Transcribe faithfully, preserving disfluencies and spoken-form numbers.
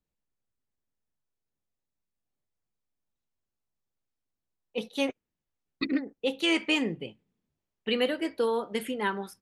Es que, es que depende. Primero que todo, definamos